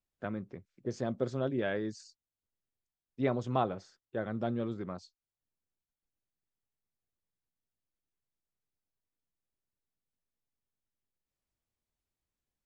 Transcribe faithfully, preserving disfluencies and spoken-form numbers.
exactamente. Que sean personalidades, digamos, malas, que hagan daño a los demás.